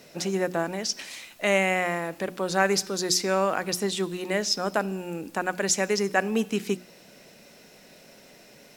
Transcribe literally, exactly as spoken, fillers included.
i lleidatanes per posar a disposició aquestes joguines tan apreciades i tan mitificades